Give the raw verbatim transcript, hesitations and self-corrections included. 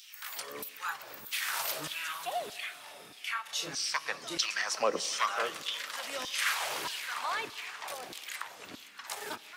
Capture. Fucking dumbass motherfucker.